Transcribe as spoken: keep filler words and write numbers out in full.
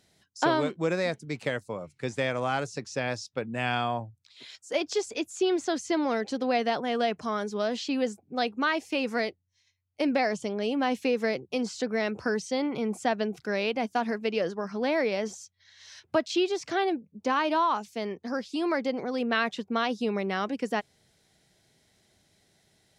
So um, what, what do they have to be careful of? Because they had a lot of success, but now... So it just, it seems so similar to the way that Lele Pons was. She was like my favorite, embarrassingly, my favorite Instagram person in seventh grade. I thought her videos were hilarious. But she just kind of died off, and her humor didn't really match with my humor now because that...